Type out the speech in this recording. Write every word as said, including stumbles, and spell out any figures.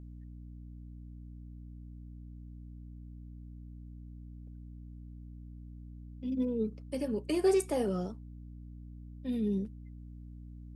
うん。え、でも映画自体は、うん。